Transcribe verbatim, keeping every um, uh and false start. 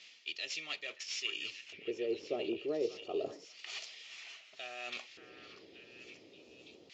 it, as you might be able to see, is a slightly greyish colour. Um,